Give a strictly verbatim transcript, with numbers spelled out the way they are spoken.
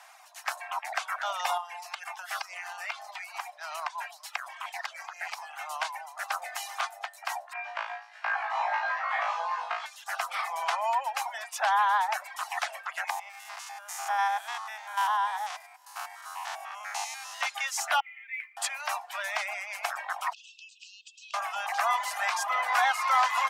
along with the feeling we know, we're home. Hold me tight, we can feel alive. Music is starting to play, the drums makes the rest of the